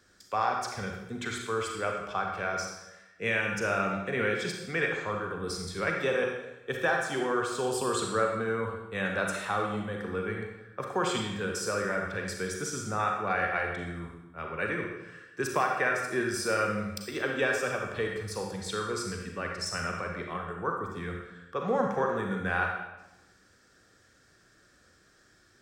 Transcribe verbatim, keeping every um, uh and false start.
spots kind of interspersed throughout the podcast. And um, anyway, it just made it harder to listen to. I get it. If that's your sole source of revenue and that's how you make a living, of course you need to sell your advertising space. This is not why I do uh, what I do. This podcast is, um, yes, I have a paid consulting service, and if you'd like to sign up, I'd be honored to work with you. But more importantly than that,